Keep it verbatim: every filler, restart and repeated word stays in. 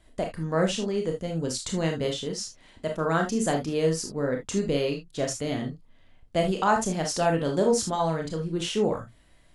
that commercially the thing was too ambitious, that Ferrante's ideas were too big just then, that he ought to have started a little smaller until he was sure.